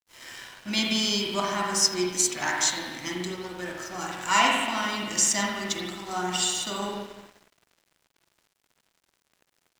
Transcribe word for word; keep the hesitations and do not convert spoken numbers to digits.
Maybe we'll have a sweet distraction and do a little bit of collage. I find assemblage and collage so